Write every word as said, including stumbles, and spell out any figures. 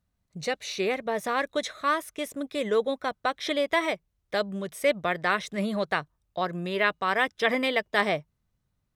जब शेयर बाजार कुछ खास किस्म के लोगों का पक्ष लेता है तब मुझसे बर्दाश्त नहीं होता और मेरा पारा चढ़ने लगता है।